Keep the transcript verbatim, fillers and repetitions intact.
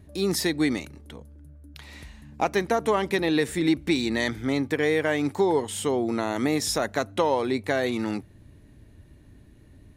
inseguimento. Attentato anche nelle Filippine, mentre era in corso una messa cattolica in un